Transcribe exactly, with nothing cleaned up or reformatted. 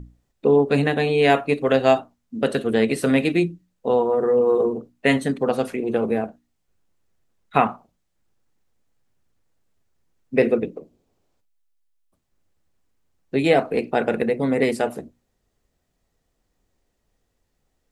तो कहीं ना कहीं ये आपकी थोड़ा सा बचत हो जाएगी समय की भी, और टेंशन थोड़ा सा फ्री हो जाओगे आप। हाँ, बिल्कुल बिल्कुल। तो ये आप एक बार करके देखो मेरे हिसाब से।